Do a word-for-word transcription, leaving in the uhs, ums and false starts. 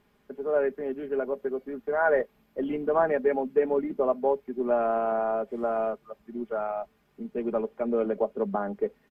c'è stata l'elezione dei giudici della Corte Costituzionale e l'indomani abbiamo demolito la Boschi sulla, sulla, sulla fiducia in seguito allo scandalo delle quattro banche.